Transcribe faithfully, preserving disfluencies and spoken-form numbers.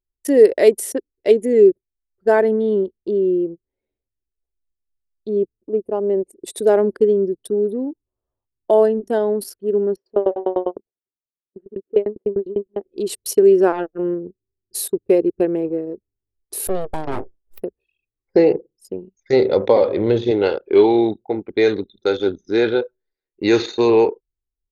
Se hei de se hei de pegar em mim e e literalmente estudar um bocadinho de tudo, ou então seguir uma só vertente, imagina, e especializar-me super, hiper, mega percebes? Sim, Sim. sim, opá, imagina, eu compreendo o que tu estás a dizer e eu sou